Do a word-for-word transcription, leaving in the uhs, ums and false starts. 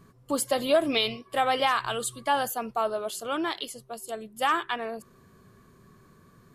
Posteriorment treballà a l'Hospital de Sant Pau de Barcelona i s'especialitzà en anestèsia.